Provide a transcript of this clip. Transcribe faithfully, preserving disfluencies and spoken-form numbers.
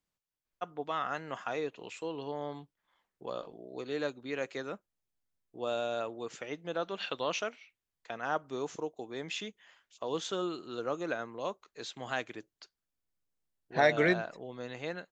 حبوا بقى عنه حقيقة أصولهم و... وليلة كبيرة كده. و... وفي عيد ميلاده الحداشر كان قاعد بيفرك وبيمشي، فوصل لراجل عملاق اسمه هاجريد. و... هاجريد. ومن هنا